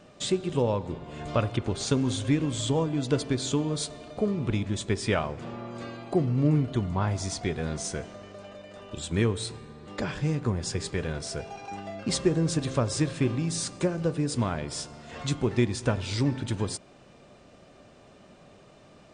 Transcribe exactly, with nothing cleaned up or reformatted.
Chegue logo, para que possamos ver os olhos das pessoas com um brilho especial, com muito mais esperança. Os meus carregam essa esperança. Esperança de fazer feliz cada vez mais, de poder estar junto de você.